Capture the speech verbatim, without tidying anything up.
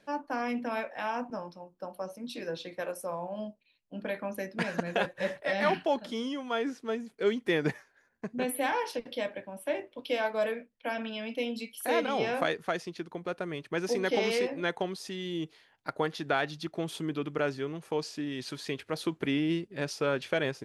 Ah, tá. Então, é... ah, não, então, então faz sentido. Achei que era só um, um preconceito mesmo, mas é, é, É, é um é- pouquinho, mas, mas eu entendo. Mas você acha que é preconceito? Porque agora, pra mim, eu entendi que É, não, seria faz, faz sentido completamente. Mas assim, não é como se, não porque. é como se a quantidade de consumidor do Brasil não fosse suficiente para suprir essa diferença.